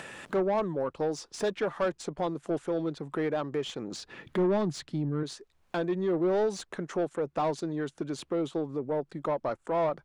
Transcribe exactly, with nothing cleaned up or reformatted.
Go on, mortals, set your hearts upon the fulfillment of great ambitions. Go on, schemers, and in your wills control for a thousand years the disposal of the wealth you got by fraud.